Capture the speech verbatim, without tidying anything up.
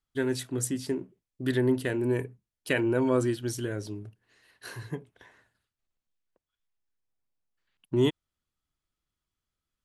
plana çıkması için birinin kendini kendinden vazgeçmesi lazımdı. Niye?